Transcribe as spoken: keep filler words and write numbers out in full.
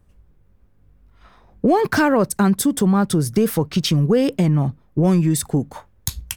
One carrot and two tomatoes dey for kitchen wey Eno wan use cook.